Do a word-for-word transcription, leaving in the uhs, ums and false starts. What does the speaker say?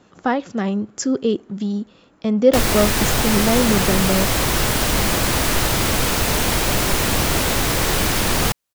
five nine two eight V and date of birth is twenty-ninth November